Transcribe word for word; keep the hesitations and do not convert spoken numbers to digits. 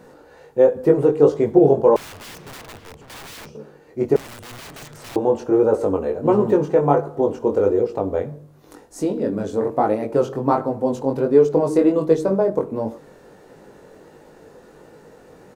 É, temos aqueles que empurram para o... e temos o mundo escrever dessa maneira. Mas não temos quem marque pontos contra Deus também? Sim, mas reparem, aqueles que marcam pontos contra Deus estão a ser inúteis também, porque não...